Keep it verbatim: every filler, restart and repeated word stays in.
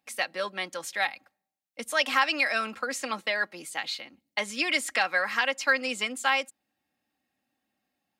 that build mental strength. It's like having your own personal therapy session as you discover how to turn these insights